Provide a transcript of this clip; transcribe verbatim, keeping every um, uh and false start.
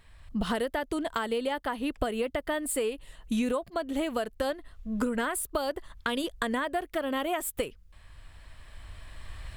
भारतातून आलेल्या काही पर्यटकांचे युरोपमधले वर्तन घृणास्पद आणि अनादर करणारे असते.